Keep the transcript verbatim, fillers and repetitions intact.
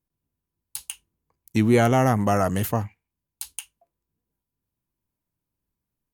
Ìwé aláràǹbarà mẹ́fà.